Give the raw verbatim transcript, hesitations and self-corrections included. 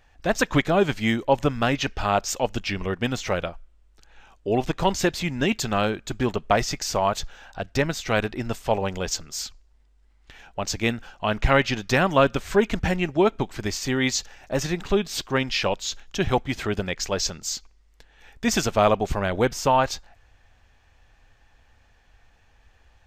That's a quick overview of the major parts of the Joomla Administrator. All of the concepts you need to know to build a basic site are demonstrated in the following lessons. Once again, I encourage you to download the free companion workbook for this series, as it includes screenshots to help you through the next lessons. This is available from our website